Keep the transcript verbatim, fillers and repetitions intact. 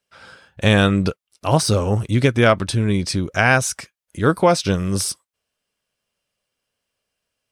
And also, you get the opportunity to ask your questions